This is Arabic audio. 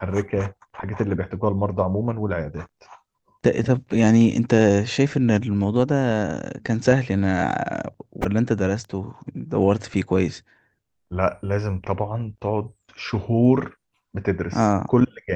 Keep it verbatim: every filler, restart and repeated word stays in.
محركة، الحاجات اللي بيحتاجوها المرضى عموما والعيادات. ط- طب يعني انت شايف ان الموضوع ده كان سهل يعني، ولا انت درسته دورت فيه كويس؟ لا، لازم طبعا تقعد شهور بتدرس اه. كل